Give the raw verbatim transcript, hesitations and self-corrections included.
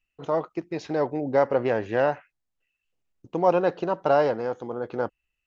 Eu tava aqui pensando em algum lugar para viajar. Eu tô morando aqui na praia, né? Eu tô morando aqui na